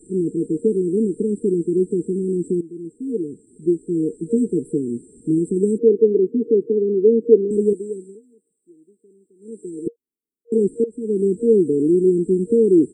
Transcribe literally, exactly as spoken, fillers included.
para protegerla democracia y los derechos humanos en Venezuela, dijo Jacobson. Más allá que el congresista estadounidense Mario Díaz-Vargas, quien dijo en un comunicado la esposa de Leopoldo, Lilian Tintori,